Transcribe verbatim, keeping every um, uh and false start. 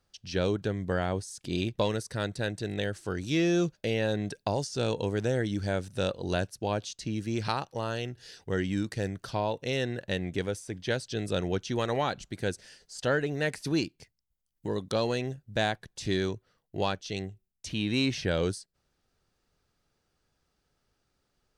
Joe Dombrowski. Bonus content in there for you. And also over there, you have the Let's Watch T V hotline where you can call in and give us suggestions on what you want to watch. Because starting next week, we're going back to watching T V shows.